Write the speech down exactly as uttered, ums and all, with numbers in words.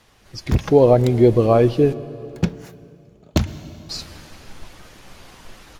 Es gibt vorrangige Bereiche.